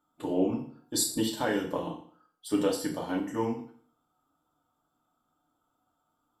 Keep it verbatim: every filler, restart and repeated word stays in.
Drom ist nicht heilbar, so dass die Behandlung